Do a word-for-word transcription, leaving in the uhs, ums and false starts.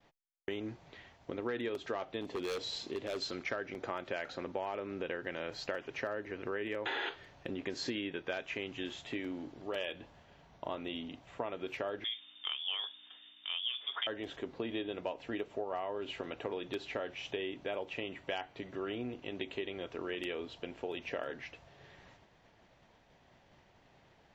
When the radio is dropped into this, it has some charging contacts on the bottom that are going to start the charge of the radio, and you can see that that changes to red on the front of the charger. Charging is completed in about three to four hours from a totally discharged state. That'll change back to green, indicating that the radio has been fully charged.